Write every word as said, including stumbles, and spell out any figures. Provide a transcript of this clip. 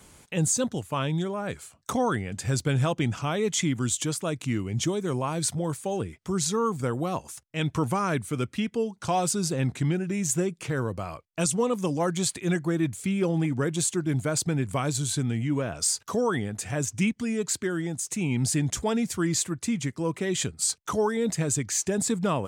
and simplifying your life. Corient has been helping high achievers just like you enjoy their lives more fully, preserve their wealth, and provide for the people, causes, and communities they care about. As one of the largest integrated fee-only registered investment advisors in the U S, Corient has deeply experienced teams in twenty-three strategic locations. Corient has extensive knowledge